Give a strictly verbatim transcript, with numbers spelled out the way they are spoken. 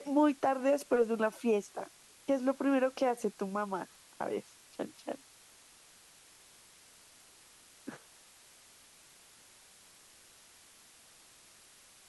muy tarde después de una fiesta. ¿Qué es lo primero que hace tu mamá? A ver, chan, chan.